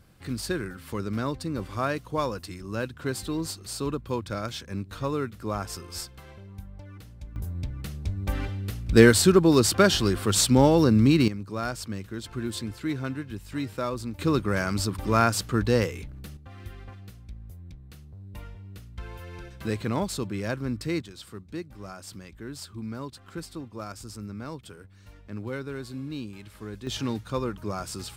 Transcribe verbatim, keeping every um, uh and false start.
considered for the melting of high-quality lead crystals, soda potash, and colored glasses. They are suitable especially for small and medium glass makers producing three hundred to three thousand kilograms of glass per day. They can also be advantageous for big glass makers who melt crystal glasses in the melter and where there is a need for additional colored glasses